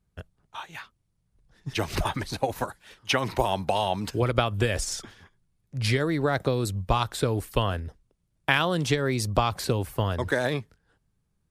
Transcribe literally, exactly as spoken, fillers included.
Oh, yeah. Junk bomb is over. Junk bomb bombed. What about this? Jerry Recco's Box-O Fun. Al and Jerry's Box-O Fun. Okay.